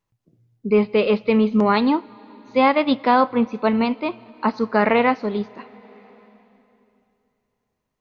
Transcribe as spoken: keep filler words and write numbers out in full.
Desde este mismo año, se ha dedicado principalmente a su carrera solista.